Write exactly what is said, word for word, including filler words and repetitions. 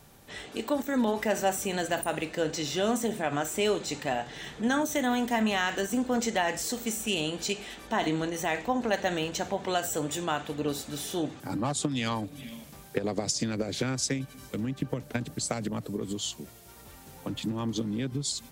e confirmou que as vacinas da fabricante Janssen Farmacêutica não serão encaminhadas em quantidade suficiente para imunizar completamente a população de Mato Grosso do Sul. A nossa união pela vacina da Janssen foi muito importante para o estado de Mato Grosso do Sul. Continuamos unidos